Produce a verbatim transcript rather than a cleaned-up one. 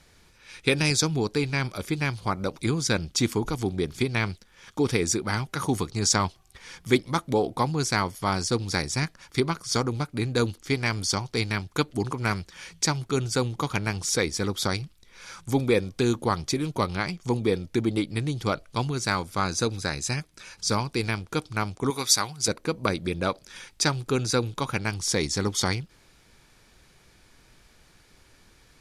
Hiện nay, gió mùa Tây Nam ở phía Nam hoạt động yếu dần, chi phối các vùng biển phía Nam. Cụ thể dự báo các khu vực như sau. Vịnh Bắc Bộ có mưa rào và dông rải rác, phía Bắc gió Đông Bắc đến Đông, phía Nam gió Tây Nam cấp bốn, cấp năm. Trong cơn dông có khả năng xảy ra lốc xoáy. Vùng biển từ Quảng Trị đến Quảng Ngãi, vùng biển từ Bình Định đến Ninh Thuận có mưa rào và dông rải rác, gió Tây Nam cấp năm, có lúc cấp sáu, giật cấp bảy, biển động. Trong cơn dông có khả năng xảy ra lốc xoáy.